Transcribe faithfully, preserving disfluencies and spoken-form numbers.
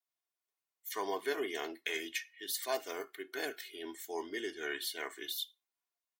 From a very young age his father prepared him for military service.